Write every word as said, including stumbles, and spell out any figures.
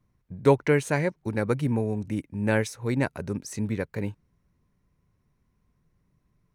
Doctor ꯁꯥꯍꯦꯕ ꯎꯅꯕꯒꯤ ꯃꯑꯣꯡꯗꯤ nurse ꯍꯣꯏꯅ ꯑꯗꯨꯝ ꯁꯤꯟꯕꯤꯔꯛꯀꯅꯤ꯫